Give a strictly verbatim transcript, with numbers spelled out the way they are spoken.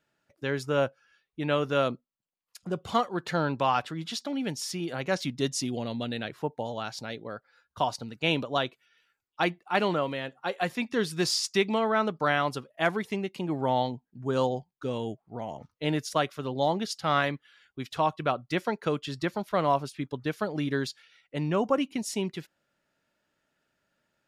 There's the, you know, the, the punt return bots where you just don't even see, I guess you did see one on Monday Night Football last night where it cost them the game, but like, I, I don't know, man. I, I think there's this stigma around the Browns of everything that can go wrong will go wrong. And it's like for the longest time, we've talked about different coaches, different front office people, different leaders, and nobody can seem to